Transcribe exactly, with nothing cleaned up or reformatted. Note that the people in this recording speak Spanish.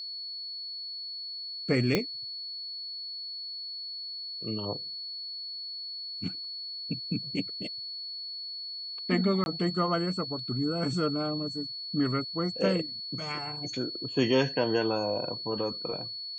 Pelé. No. Tengo, tengo varias oportunidades o nada más es mi respuesta Eh, y ¡bah! si, si quieres cambiarla por otra.